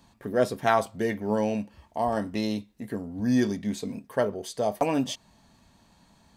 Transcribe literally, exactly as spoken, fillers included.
progressive house, big room, R and B. You can really do some incredible stuff.